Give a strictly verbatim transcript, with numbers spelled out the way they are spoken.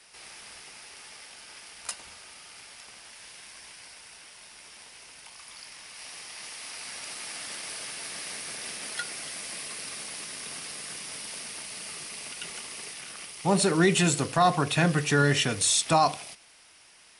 Once it reaches the proper temperature, it should stop